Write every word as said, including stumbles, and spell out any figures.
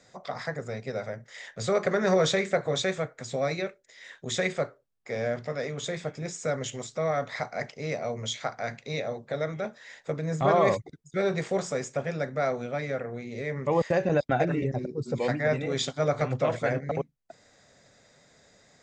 اتوقع حاجه زي كده، فاهم؟ بس هو كمان هو شايفك هو شايفك صغير، وشايفك آه، ابتدى ايه، وشايفك لسه مش مستوعب حقك ايه او مش حقك ايه او الكلام ده. فبالنسبه له ايه، اه. بالنسبه له دي فرصه يستغلك بقى ويغير وايه، هو ساعتها لما قال لي هتاخد سبعمية الحاجات جنيه ويشغلك كان اكتر، متوقع ان انا فاهمني؟